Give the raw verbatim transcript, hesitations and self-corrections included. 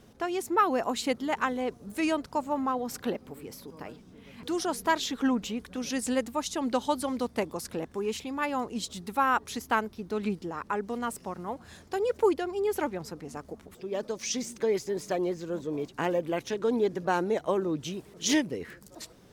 To jest małe osiedle, ale wyjątkowo mało sklepów jest tutaj. Dużo starszych ludzi, którzy z ledwością dochodzą do tego sklepu. Jeśli mają iść dwa przystanki do Lidla albo na Sporną, to nie pójdą i nie zrobią sobie zakupów. Ja to wszystko jestem w stanie zrozumieć, ale dlaczego nie dbamy o ludzi żywych?